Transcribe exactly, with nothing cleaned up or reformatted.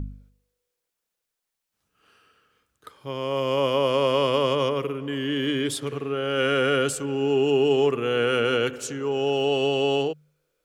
Carnis resurrectio